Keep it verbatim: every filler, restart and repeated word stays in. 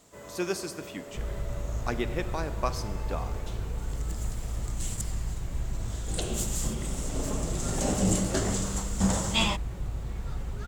So this is the future. I get hit by a bus and die.